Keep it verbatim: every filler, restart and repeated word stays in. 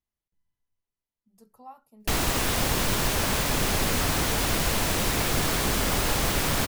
The clock in the